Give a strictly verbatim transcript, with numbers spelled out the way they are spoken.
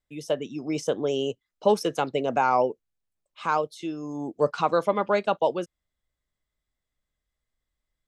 you said that you recently posted something about how to recover from a breakup. What was